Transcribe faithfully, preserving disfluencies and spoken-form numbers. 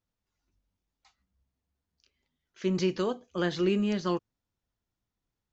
Fins i tot les línies del